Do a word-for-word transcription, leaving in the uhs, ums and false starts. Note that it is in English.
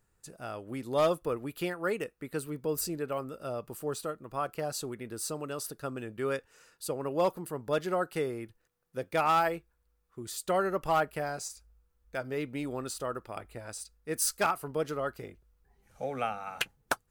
uh, we love, but we can't rate it because we've both seen it on the, uh, before starting the podcast. So we needed someone else to come in and do it. So I want to welcome from Budget Arcade, the guy who started a podcast that made me want to start a podcast. It's Scott from Budget Arcade. Hola.